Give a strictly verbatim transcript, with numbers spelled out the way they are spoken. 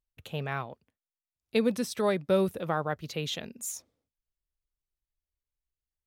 came out. It would destroy both of our reputations.